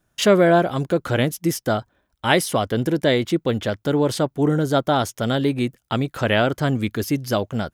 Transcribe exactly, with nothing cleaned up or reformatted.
अशा वेळार आमकां खरेंच दिसता, आयज स्वातंत्र्यतायेचीं पंच्यात्तर वर्सां पूर्ण जाता आसतना लेगीत आमी खऱ्या अर्थान विकसीत जावंक नात.